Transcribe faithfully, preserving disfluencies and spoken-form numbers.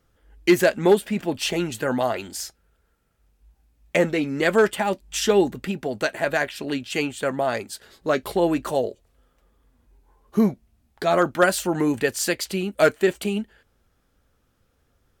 is that most people change their minds. And they never tout, show the people that have actually changed their minds. Like Chloe Cole, who got her breasts removed at sixteen, or fifteen.